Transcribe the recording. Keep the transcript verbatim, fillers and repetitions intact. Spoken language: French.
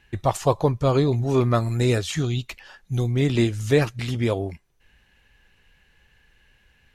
Il est parfois comparé au mouvement né à Zurich nommé les Verts libéraux.